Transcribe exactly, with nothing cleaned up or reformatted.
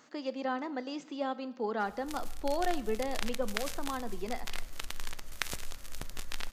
எதிரான மலேசியாவின் போராட்டம் போரை விட மிக மோசமானது என